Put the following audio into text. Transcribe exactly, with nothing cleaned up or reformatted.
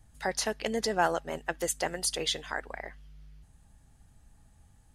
partook in the development of this demonstration hardware.